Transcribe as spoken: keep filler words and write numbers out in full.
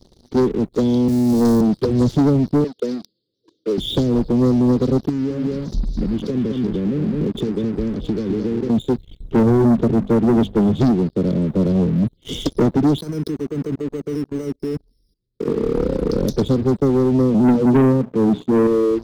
que están en pleno accidente, sale con él una carretilla, la buscan basura, ¿no? Hecha de la ciudad de Ourense, que es un territorio desconocido para, para él, ¿no? Pero curiosamente, que cuenta un poco la película, que eh, a pesar de todo una, una aldea, pues eh,